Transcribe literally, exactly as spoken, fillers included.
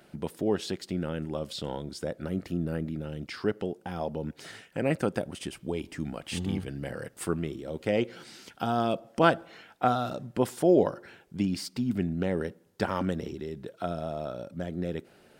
before sixty-nine Love Songs, that nineteen ninety-nine triple album, and I thought that was just way too much mm-hmm. Stephen Merritt for me, okay? Uh, but uh, before the Stephen Merritt dominated uh, Magnetic